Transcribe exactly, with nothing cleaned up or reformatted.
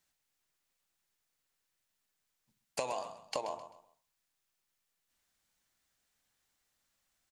طبعًا، طبعًا.